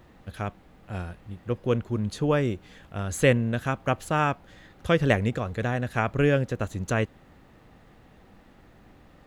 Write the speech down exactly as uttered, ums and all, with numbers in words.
นะครับรบกวนคุณช่วยเซ็นนะครับรับทราบถ้อยแถลงนี้ก่อนก็ได้นะครับเรื่องจะตัดสินใจ